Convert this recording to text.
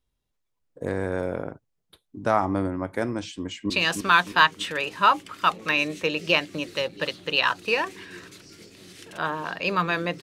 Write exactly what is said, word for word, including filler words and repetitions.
дعم من المكان مش مش مش Smart Factory Hub, хаб на интелигентните предприятия. Имаме